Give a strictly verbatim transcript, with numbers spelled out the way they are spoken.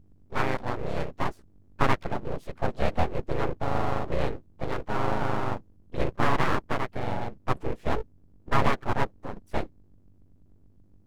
herramientas para que los músicos lleguen y tengan todo bien, tengan todo bien cuadrado para que la función vaya correcto, ¿sí?